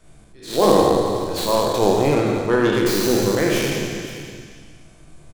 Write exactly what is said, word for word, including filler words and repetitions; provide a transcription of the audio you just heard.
His woman, his father told him, where he gets his information.